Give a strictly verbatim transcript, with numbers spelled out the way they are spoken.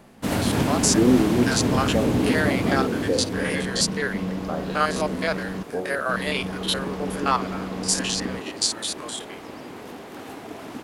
As Moscow carrying out its behaviorist theory, ties all together that there are any observable phenomena such as images are supposed to be.